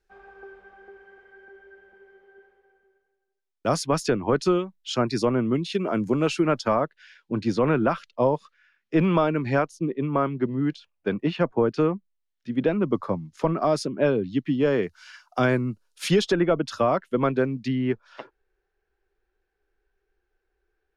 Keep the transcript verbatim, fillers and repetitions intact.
Ja, Sebastian, heute scheint die Sonne in München, ein wunderschöner Tag. Und die Sonne lacht auch in meinem Herzen, in meinem Gemüt. Denn ich habe heute Dividende bekommen von A S M L, yippie yay. Ein vierstelliger Betrag, wenn man denn die